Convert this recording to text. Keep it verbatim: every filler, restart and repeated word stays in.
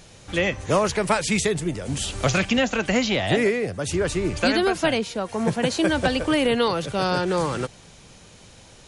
Sí. Llavors que em fa sis-cents milions. Ostres, quina estratègia, eh? Sí, va així, va així. Jo també ho faré, això. Quan m'ofereixin una pel·lícula diré no, és que no, no.